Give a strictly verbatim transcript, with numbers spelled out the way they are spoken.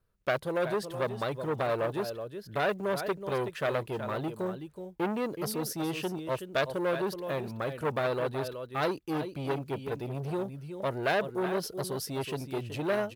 pathologist व microbiologist, diagnostic प्रयोगशाला के मालिकों, Indian association of pathologist and microbiologist I A P M के प्रतिनिधियों और लैब ओनर्स एसोसिएशन के जिला